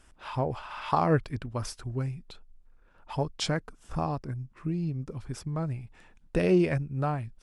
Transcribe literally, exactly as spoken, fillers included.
How hard it was to wait. How Jack thought and dreamed of his money, day and night,